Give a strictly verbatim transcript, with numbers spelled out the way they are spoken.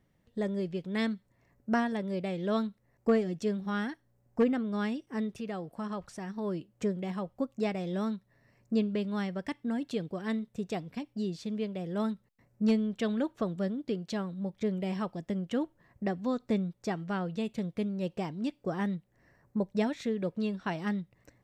là người Việt Nam, ba là người Đài Loan, quê ở Chương Hóa. Cuối năm ngoái, anh thi đậu khoa học xã hội trường Đại học Quốc gia Đài Loan. Nhìn bề ngoài và cách nói chuyện của anh thì chẳng khác gì sinh viên Đài Loan. Nhưng trong lúc phỏng vấn tuyển chọn một trường đại học ở Tân Trúc, đã vô tình chạm vào dây thần kinh nhạy cảm nhất của anh. Một giáo sư đột nhiên hỏi anh,